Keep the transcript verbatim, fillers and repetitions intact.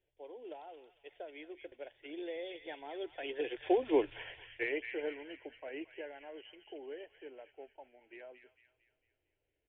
Por un lado, es sabido que Brasil es llamado el país del fútbol. De hecho, es el único país que ha ganado cinco veces la Copa Mundial.